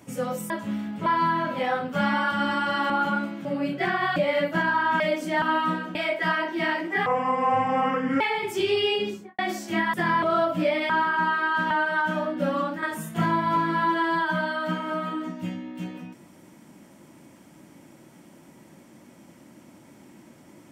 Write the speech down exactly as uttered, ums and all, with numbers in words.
Zostawiam wam mój daję wam nie tak jak daję dziś świat zapowiedział do nas Pan.